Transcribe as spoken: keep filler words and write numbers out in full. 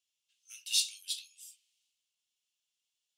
and disposed of.